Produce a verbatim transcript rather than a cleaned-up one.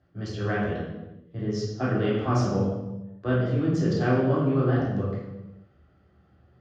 Mister Rabbit, it is utterly impossible, but if you insist I will loan you a Latin book."